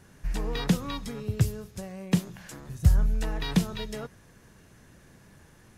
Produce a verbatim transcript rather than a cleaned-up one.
for the real thing, 'cause I'm not coming up.